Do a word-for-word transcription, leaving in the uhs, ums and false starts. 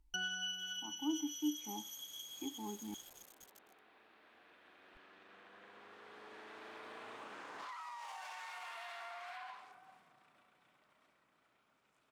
какой-то сейчас, сегодня.